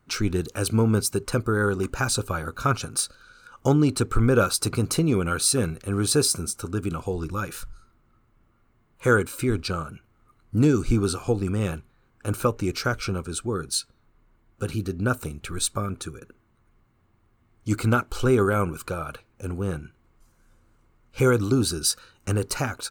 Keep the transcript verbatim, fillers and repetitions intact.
treated as moments that temporarily pacify our conscience, only to permit us to continue in our sin and resistance to living a holy life. Herod feared John, knew he was a holy man, and felt the attraction of his words, but he did nothing to respond to it. You cannot play around with God and win. Herod loses and attacked